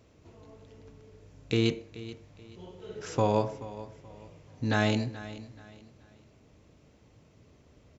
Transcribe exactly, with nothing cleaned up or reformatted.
eight four nine